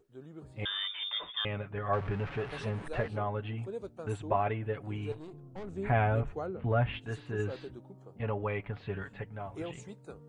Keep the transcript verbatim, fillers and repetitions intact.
and that there are benefits in technology. This body that we have, flesh, this is in a way considered technology.